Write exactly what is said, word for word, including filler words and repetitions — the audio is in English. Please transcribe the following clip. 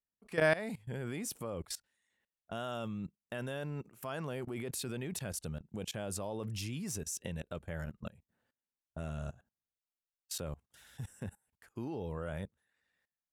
Okay, these folks. Um, and then finally we get to the New Testament, which has all of Jesus in it, apparently. Uh, so cool, right?